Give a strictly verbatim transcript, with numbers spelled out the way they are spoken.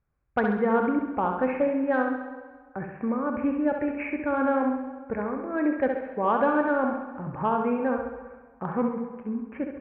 पञ्जाबीपाकशैल्याम् अस्माभिः अपेक्षितानां प्रामाणिकस्वादानाम् अभावेन अहं किञ्चित्